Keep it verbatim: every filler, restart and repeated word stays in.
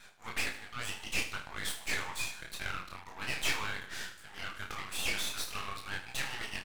вообще в медузе ничего такого не случалось, хотя там был один человек, фамилию которого сейчас все страна знает, но тем не менее,